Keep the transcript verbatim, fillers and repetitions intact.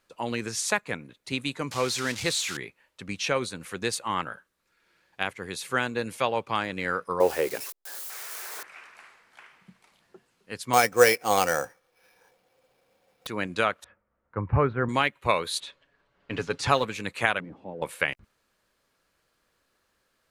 only the second T V composer in history to be chosen for this honor, after his friend and fellow pioneer Earl Hagen. It's my great honor to induct composer Mike Post into the Television Academy Hall of Fame.